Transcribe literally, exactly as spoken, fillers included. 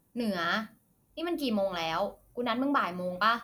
เหนือนี่มันกี่โมงแล้วกูนัดมึงบ่ายโมงปะ